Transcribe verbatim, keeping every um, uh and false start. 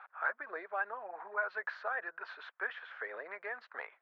I believe I know who has excited the suspicious feeling against me.